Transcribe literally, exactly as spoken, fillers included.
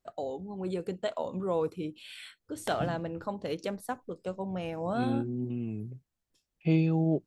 ổn không, bây giờ kinh tế ổn rồi thì cứ sợ là mình không thể chăm sóc được cho con mèo á. Ừm, Heo